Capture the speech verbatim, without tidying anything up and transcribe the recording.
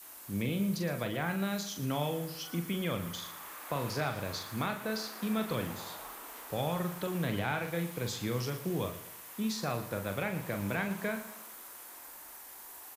Menja avellanes, nous i pinyons, pels arbres, mates i matolls. Porta una llarga i preciosa cua i salta de branca en branca